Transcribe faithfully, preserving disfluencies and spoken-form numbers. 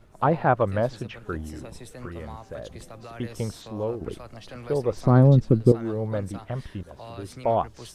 I have a message for you, Brian said, speaking slowly, to fill the silence of the room and the emptiness of his thoughts.